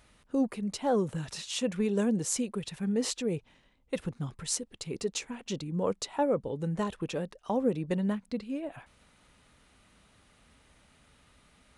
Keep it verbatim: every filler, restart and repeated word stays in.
Who can tell that, should we learn the secret of her mystery, it would not precipitate a tragedy more terrible than that which had already been enacted here?